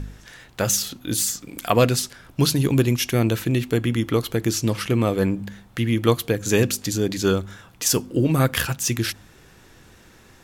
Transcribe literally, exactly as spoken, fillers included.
Das ist, aber das muss nicht unbedingt stören. Da finde ich, bei Bibi Blocksberg ist es noch schlimmer, wenn Bibi Blocksberg selbst diese, diese, diese Oma-kratzige